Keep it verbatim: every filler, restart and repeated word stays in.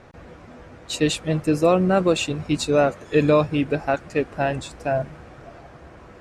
چشم انتظار نباشین هیچ وقت الهی به حق پنج تن